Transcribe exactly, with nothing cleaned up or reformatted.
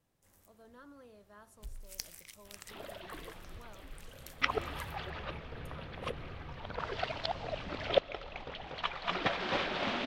Although nominally a vassal state of the Polish Union as well.